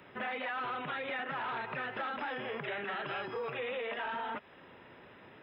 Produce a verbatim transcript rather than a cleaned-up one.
దయామయ రాకస భంజన రఘువీర